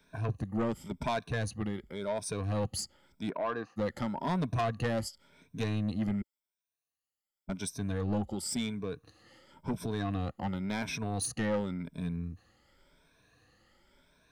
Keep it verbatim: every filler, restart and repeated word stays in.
help the growth of the podcast, but it, it also helps the artists that come on the podcast gain even not just in their local scene, but hopefully on a on a national scale and and